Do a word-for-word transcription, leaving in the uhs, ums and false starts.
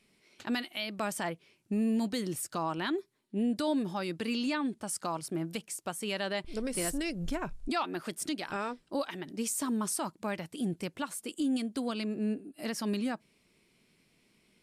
Ja, men eh, bara så här, mobilskalen. De har ju briljanta skal som är växtbaserade. De är Deras... snygga. Ja, men skitsnygga. Ja. Och, äh, men, det är samma sak, bara det att det inte är plast. Det är ingen dålig eller som miljö.